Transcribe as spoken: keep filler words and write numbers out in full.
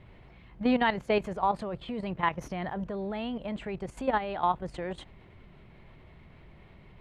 The United States is also accusing Pakistan of delaying entry to C I A officers